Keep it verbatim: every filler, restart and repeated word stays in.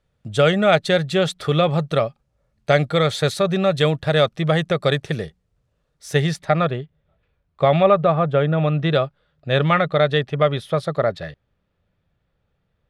ଜୈନ ଆଚାର୍ଯ୍ୟ ସ୍ଥୂଲଭଦ୍ର ତାଙ୍କର ଶେଷଦିନ ଯେଉଁଠାରେ ଅତିବାହିତ କରିଥିଲେ, ସେହି ସ୍ଥାନରେ କମଲଦହ ଜୈନ ମନ୍ଦିର ନିର୍ମାଣ କରାଯାଇଥିବା ବିଶ୍ୱାସ କରାଯାଏ ।